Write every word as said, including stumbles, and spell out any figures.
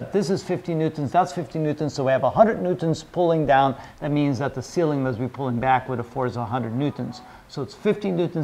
This is fifty newtons, that's fifty newtons, so we have one hundred newtons pulling down. That means that the ceiling must be pulling back, which affords one hundred newtons. So it's fifty newtons